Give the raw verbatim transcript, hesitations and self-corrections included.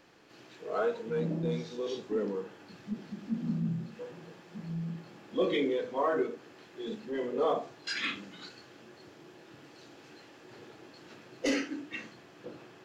Try to make things a little grimmer. Looking at Marduk is grim enough.